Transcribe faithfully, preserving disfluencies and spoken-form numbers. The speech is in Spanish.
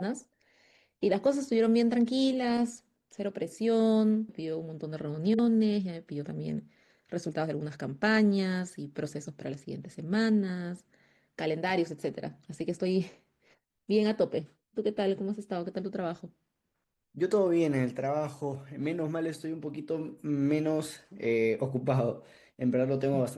y las cosas estuvieron bien tranquilas, cero presión, me pidió un montón de reuniones, ya me pidió también resultados de algunas campañas y procesos para las siguientes semanas, calendarios, etcétera. Así que estoy bien a tope. ¿Tú qué tal? ¿Cómo has estado? ¿Qué tal tu trabajo? Yo todo bien en el trabajo, menos mal estoy un poquito menos eh, ocupado. En verdad lo tengo bastante